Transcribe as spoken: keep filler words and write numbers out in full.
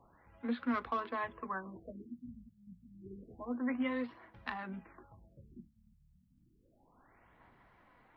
I'm just going to apologise to wearing all the videos. Um,